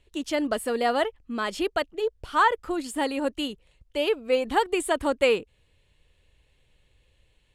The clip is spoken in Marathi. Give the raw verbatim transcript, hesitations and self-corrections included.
किचन बसवल्यावर माझी पत्नी फार खुश झाली होती. ते वेधक दिसत होते!